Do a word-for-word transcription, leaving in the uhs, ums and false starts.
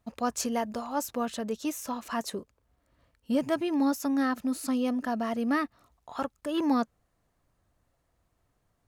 म पछिल्ला दस वर्षदेखि सफा छु, यद्यपि मसँग आफ्नो संयमका बारेमा अर्कै मत